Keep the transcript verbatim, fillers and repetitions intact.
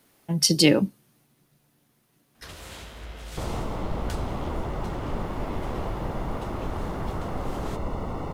to do.